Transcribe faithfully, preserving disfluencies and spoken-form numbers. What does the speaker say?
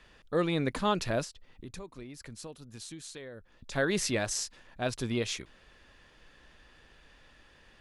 Early in the contest, Eteocles consulted the soothsayer Tiresias as to the issue.